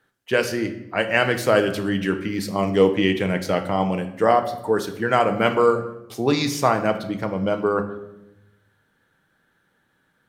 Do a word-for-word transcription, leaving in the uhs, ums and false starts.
Jesse, I am excited to read your piece on go p h n x dot com when it drops. Of course, if you're not a member, please sign up to become a member.